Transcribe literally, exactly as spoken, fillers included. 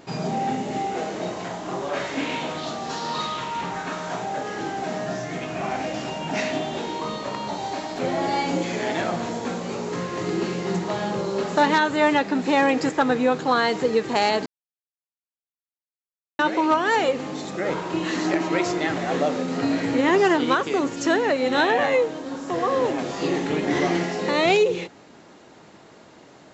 So how's Erina comparing to some of your clients that you've had? All right. She's great. She's got great stamina. I love it. Yeah, I got her muscles too, you know. Yeah. Oh. Hey.